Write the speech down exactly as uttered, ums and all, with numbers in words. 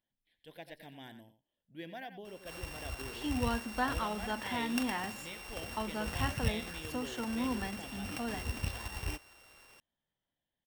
To kata kamano, dwe mar aboro ka dwe mar aboro, he was one of the pioneers of the Catholic social movement in Poland.